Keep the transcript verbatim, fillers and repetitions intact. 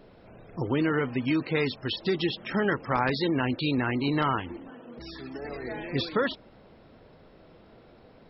a winner of the U K's prestigious Turner Prize in nineteen ninety-nine. His first